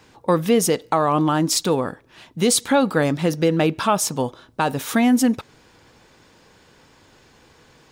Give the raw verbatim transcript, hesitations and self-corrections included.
or visit our online store. This program has been made possible by the friends and